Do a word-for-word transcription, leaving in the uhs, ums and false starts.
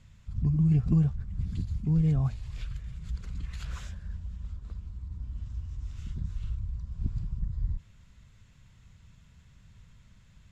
Đuôi đuôi được, đuôi được. Đuôi đây rồi.